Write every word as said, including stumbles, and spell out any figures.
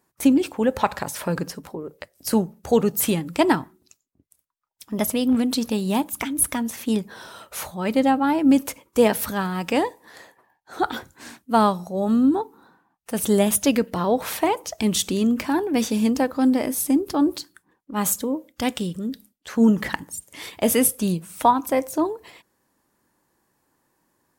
ziemlich coole Podcast-Folge zu, produ- zu produzieren. Genau. Und deswegen wünsche ich dir jetzt ganz, ganz viel Freude dabei mit der Frage, warum das lästige Bauchfett entstehen kann, welche Hintergründe es sind und was du dagegen tun kannst. Es ist die Fortsetzung